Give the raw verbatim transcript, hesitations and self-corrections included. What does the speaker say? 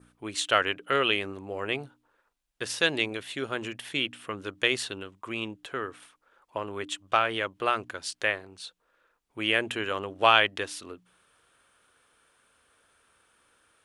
We started early in the morning, ascending a few hundred feet from the basin of green turf on which Bahia Blanca stands. We entered on a wide, desolate